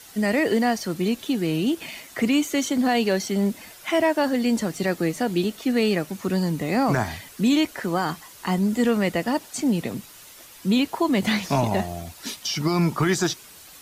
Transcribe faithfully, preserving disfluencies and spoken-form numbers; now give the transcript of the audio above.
그날을 은하수, 밀키웨이, 그리스 신화의 여신 헤라가 흘린 젖이라고 해서 밀키웨이라고 부르는데요. 네. 밀크와 안드로메다가 합친 이름 밀코메다입니다. 어, 지금 그리스